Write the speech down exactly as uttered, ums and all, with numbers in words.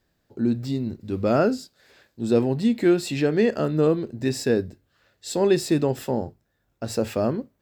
Le din de base, nous avons dit que si jamais un homme décède sans laisser d'enfant à sa femme,